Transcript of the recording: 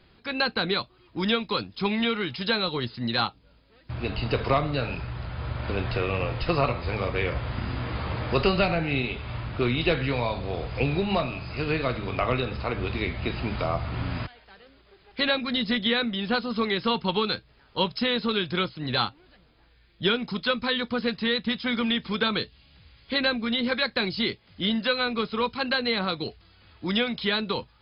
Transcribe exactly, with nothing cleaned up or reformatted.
끝났다며 운영권 종료를 주장하고 있습니다. 진짜 불합리한 그런 저는 처사라고 생각을 해요. 어떤 사람이 그 이자 비용하고 공급만 해소해가지고 나가려는 사람이 어디가 있겠습니까? 해남군이 제기한 민사소송에서 법원은 업체의 손을 들었습니다. 연 구 점 팔육 퍼센트의 대출금리 부담을 해남군이 협약 당시 인정한 것으로 판단해야 하고 운영 기한도